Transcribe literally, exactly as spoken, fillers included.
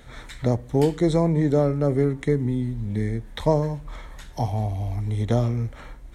D'apo che son nidal na vel che mi ne tra. Oh, nidal